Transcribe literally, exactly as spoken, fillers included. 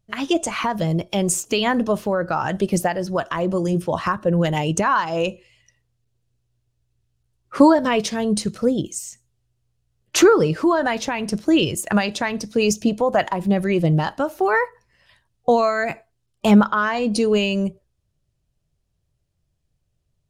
I get to heaven and stand before God, because that is what I believe will happen when I die. Who am I trying to please? Truly, who am I trying to please? Am I trying to please people that I've never even met before? Or am I doing